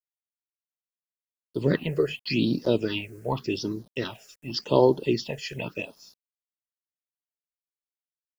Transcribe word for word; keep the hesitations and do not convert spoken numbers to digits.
The right inverse G of a morphism F is called a section of F.